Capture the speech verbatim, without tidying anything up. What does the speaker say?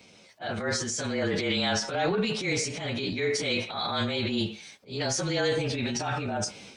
uh, versus some of the other dating apps. But I would be curious to kind of get your take on maybe, you know, some of the other things we've been talking about.